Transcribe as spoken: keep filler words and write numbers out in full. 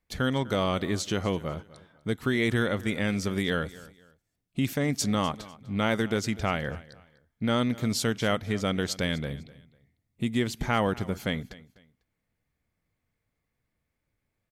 Eternal God is Jehovah, the creator of the ends of the earth. He faints not, neither does he tire. None can search out his understanding. He gives power to the faint.